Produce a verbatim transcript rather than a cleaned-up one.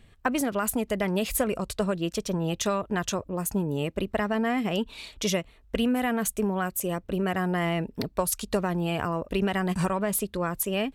aby sme vlastne teda nechceli od toho dieťaťa niečo, na čo vlastne nie je pripravené, hej. Čiže primeraná stimulácia, primerané poskytovanie alebo primerané hrové situácie